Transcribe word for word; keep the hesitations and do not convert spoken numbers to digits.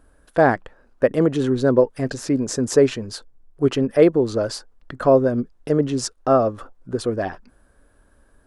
fact that images resemble antecedent sensations, which enables us to call them images of this or that.